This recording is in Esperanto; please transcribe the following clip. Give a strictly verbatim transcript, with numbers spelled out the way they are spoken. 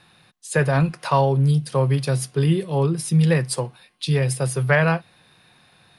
Sed antaŭ ni troviĝas pli ol simileco: ĝi estas vera.